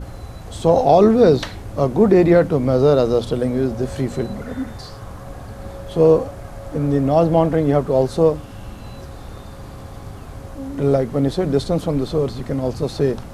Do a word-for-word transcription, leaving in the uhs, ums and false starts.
So always a good area to measure, as I was telling you, is the free field measurements. So in the noise monitoring, you have to also, like when you say distance from the source, you can also say